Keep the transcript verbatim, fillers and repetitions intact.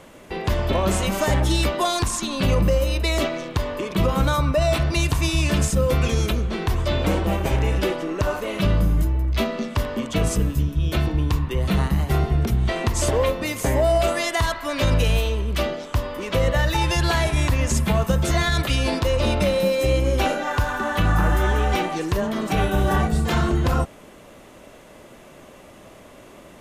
Cause if I keep on seeing you, baby, it's gonna make me feel so blue. When I need a little loving, you just leave me behind. So before it happens again, we better leave it like it is for the time being, baby. I really need your loving.